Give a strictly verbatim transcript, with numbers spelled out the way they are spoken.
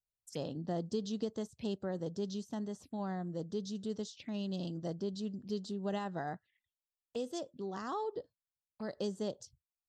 the did you get this paper, the did you send this form, the did you do this training, the did you did you whatever, is it loud or is it